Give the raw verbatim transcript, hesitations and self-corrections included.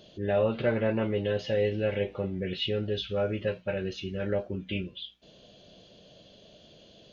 La otra gran amenaza es la reconversión de su hábitat para destinarlo a cultivos.